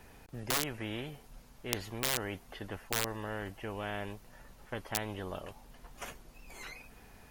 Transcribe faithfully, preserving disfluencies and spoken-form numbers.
Davey is married to the former Joanne Fratangelo.